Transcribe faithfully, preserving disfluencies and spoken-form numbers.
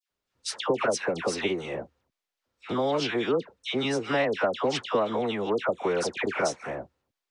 сто процентов зрения. Но он живет и не знает о том, что оно у него такое прекрасное.